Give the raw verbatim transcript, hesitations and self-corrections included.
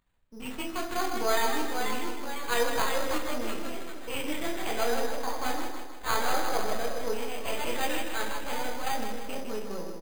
বিশেষত গৰাকী গৰাকী আৰু তাৰোপৰি এই দুটা খেলৰ লোকসকল তালৰ কবলত পৰি একেবাৰে আন খেলৰ পৰা নিষ্ক্ৰিয় হৈ গ'ল।